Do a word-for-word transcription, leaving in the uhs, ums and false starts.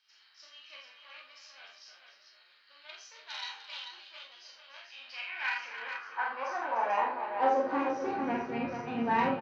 so we can support this service. The Mister Lam, thank you for the support and generosity of Mister Lauren as a constant reference and guide.